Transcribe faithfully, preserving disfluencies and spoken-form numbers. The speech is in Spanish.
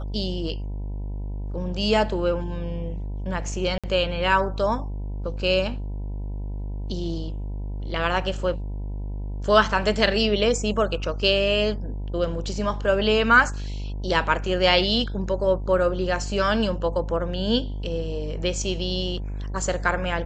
y un día tuve un, un accidente en el auto, toqué y la verdad que fue, fue bastante terrible, sí, porque choqué, tuve muchísimos problemas y a partir de ahí, un poco por obligación y un poco por mí, eh, decidí acercarme al